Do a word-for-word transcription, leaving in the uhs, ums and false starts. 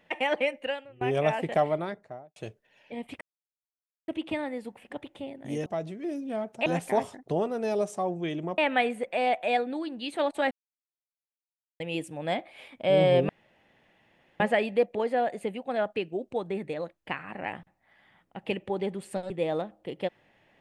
Ela entrando na E ela caixa. ficava na caixa. É, fica pequena, Nezuko, fica pequena. E é pá de ver já, tá? Ela é fortona, né? Ela salvou ele. Uma... É, mas é, é, no início ela só é mesmo, né? É, uhum. mas, mas aí depois, ela, você viu quando ela pegou o poder dela? Cara, aquele poder do sangue dela, que, que